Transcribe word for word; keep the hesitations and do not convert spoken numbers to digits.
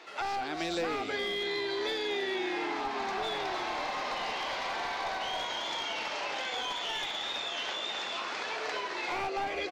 Sammy Lee. Sammy Lee. Our Lady